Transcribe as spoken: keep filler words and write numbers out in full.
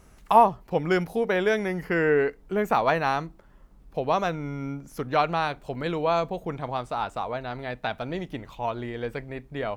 อ๋อผมลืมพูดไปเรื่องนึงคือเรื่องสระว่ายน้ำผมว่ามันสุดยอดมากผมไม่รู้ว่าพวกคุณทำความสะอาดสระว่ายน้ำไงแต่มันไม่มีกลิ่นคลอรีนเลยสักนิดเดียว